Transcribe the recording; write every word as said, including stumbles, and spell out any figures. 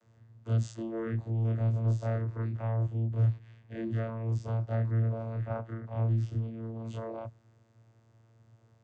The story cool, it has an aside pretty powerful, but in general it's not that great of a helicopter. Obviously when your ones are a lot